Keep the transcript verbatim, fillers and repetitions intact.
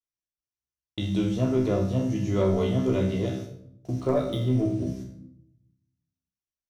Il devient le gardien du dieu hawaïen de la guerre, Kuka-Ilimoku.